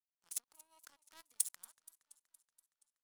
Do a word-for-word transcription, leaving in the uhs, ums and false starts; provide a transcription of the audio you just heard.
パソコンを買ったんですか？